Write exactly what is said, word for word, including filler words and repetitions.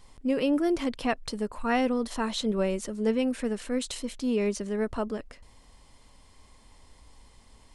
New England had kept to the quiet old-fashioned ways of living for the first fifty years of the Republic.